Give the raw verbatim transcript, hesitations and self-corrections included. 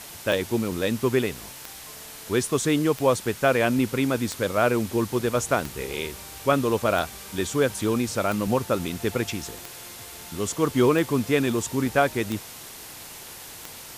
È come un lento veleno. Questo segno può aspettare anni prima di sferrare un colpo devastante e, quando lo farà, le sue azioni saranno mortalmente precise. Lo Scorpione contiene l'oscurità che di